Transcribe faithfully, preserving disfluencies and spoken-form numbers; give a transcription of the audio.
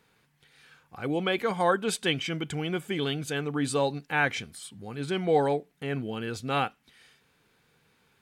I will make a hard distinction between the feelings and the resultant actions. One is immoral and one is not.